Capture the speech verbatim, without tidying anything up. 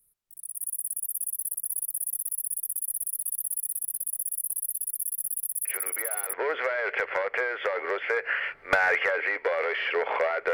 جنوبی البرز و ارتفاعات زاگرس مرکزی بارش رخ خواهد داشت.